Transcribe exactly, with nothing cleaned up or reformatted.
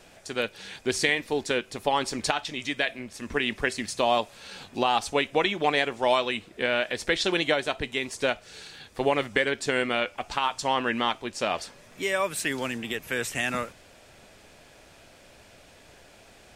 to the, the Sandful to, to find some touch, and he did that in some pretty impressive style last week. What do you want out of Riley, uh, especially when he goes up against, uh, for want of a better term, a, a part-timer in Mark Blicavs? Yeah, obviously we want him to get first hand on it.